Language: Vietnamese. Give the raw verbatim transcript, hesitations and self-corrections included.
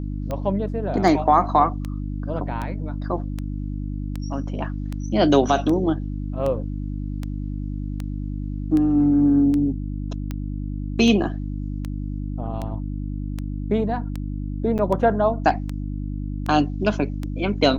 Nó không nhất thiết là cái này không. khó khó nó là cái mà không. Ồ thế à? Nghĩa là đồ vật đúng không ạ? Ờ. Uhm... Pin à? Ờ. Pin á? Pin nó có chân đâu? Tại... À nó phải, em tưởng